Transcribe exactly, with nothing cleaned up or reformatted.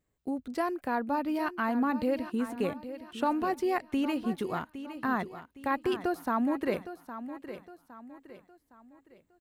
ᱩᱯᱡᱟᱹᱱ ᱠᱟᱨᱵᱟᱨ ᱨᱮᱭᱟᱜ ᱟᱭᱢᱟ ᱰᱷᱮᱨ ᱦᱤᱸᱥ ᱜᱮ ᱥᱚᱢᱵᱷᱟᱡᱤᱭᱟᱜ ᱛᱤᱨᱮ ᱦᱤᱡᱩᱜᱼᱟ ᱟᱨ ᱠᱟᱹᱴᱤᱡ ᱫᱚ ᱥᱟᱹᱢᱩᱫᱽ ᱨᱮ᱾